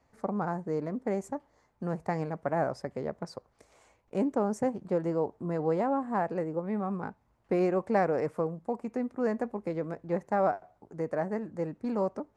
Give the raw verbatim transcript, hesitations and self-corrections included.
formadas de la empresa no están en la parada, o sea que ya pasó. Entonces yo le digo, me voy a bajar, le digo a mi mamá, pero claro, eh, fue un poquito imprudente porque yo, me- yo estaba detrás del, del piloto